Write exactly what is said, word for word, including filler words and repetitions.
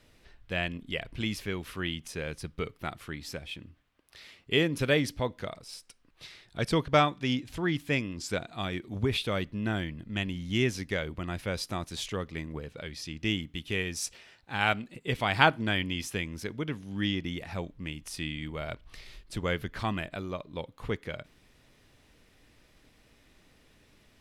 then yeah, please feel free to, to book that free session. In today's podcast, I talk about the three things that I wished I'd known many years ago when I first started struggling with O C D, because um, if I had known these things, it would have really helped me to uh, to overcome it a lot, lot quicker.